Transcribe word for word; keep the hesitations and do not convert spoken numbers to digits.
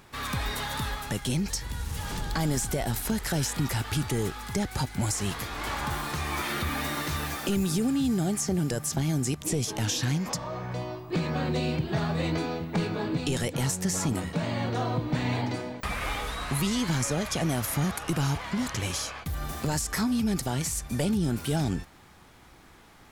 beginnt eines der erfolgreichsten Kapitel der Popmusik. Im Juni neunzehnhundertzweiundsiebzig erscheint ihre erste Single. Wie war solch ein Erfolg überhaupt möglich? Was kaum jemand weiß, Benny und Björn